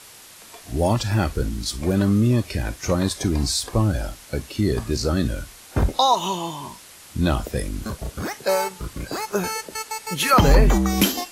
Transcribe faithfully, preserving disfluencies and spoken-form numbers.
What happens when a meerkat tries to inspire a kid designer? Oh. Nothing. Uh, uh, Johnny?